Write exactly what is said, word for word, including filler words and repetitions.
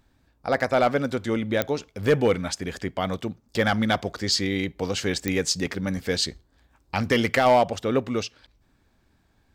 Αλλά καταλαβαίνετε ότι ο Ολυμπιακός δεν μπορεί να στηριχτεί πάνω του και να μην αποκτήσει ποδοσφαιριστή για τη συγκεκριμένη θέση. Αν τελικά ο Αποστολόπουλος